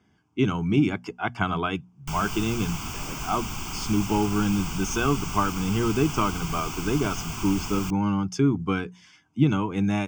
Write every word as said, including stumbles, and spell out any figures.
you know, me, I, I kind of like marketing, and I'll snoop over in the, the sales department and hear what they're talking about because they got some cool stuff going on too. But, you know, in that